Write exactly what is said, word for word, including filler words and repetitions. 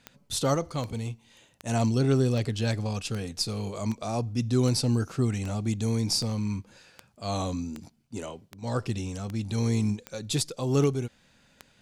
startup company, and I'm literally like a jack of all trades. So I'm, I'll be doing some recruiting. I'll be doing some, um, you know, marketing. I'll be doing uh, just a little bit of